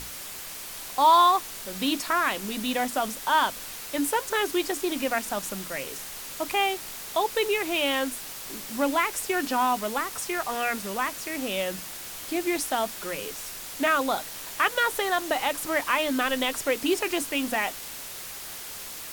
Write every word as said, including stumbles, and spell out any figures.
All the time we beat ourselves up, and sometimes we just need to give ourselves some grace. Okay? Open your hands, relax your jaw, relax your arms, relax your hands, give yourself grace. Now look, I'm not saying I'm the expert. I am not an expert. These are just things that